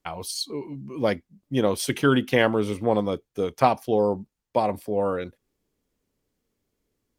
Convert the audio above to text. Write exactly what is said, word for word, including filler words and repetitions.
house, like, you know, security cameras. There's one on the, the top floor, bottom floor, and